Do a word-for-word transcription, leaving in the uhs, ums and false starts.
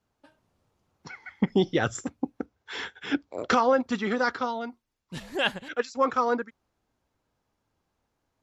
Yes. Colin, did you hear that, Colin? I just want Colin to be